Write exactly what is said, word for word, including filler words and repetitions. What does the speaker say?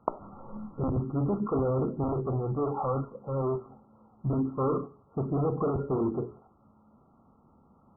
El distrito escolar independiente de Hart Ave-Biddeford gestiona escuelas públicas.